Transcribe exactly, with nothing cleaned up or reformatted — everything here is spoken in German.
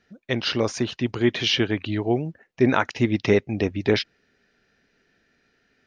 entschloss sich die britische Regierung, den Aktivitäten der Widerstände